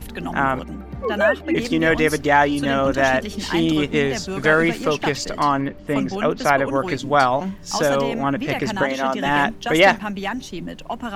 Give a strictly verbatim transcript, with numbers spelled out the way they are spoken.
Um, if you know David Gao, you know that he is very focused on things outside of work as well, so I want to pick his brain on that. But yeah.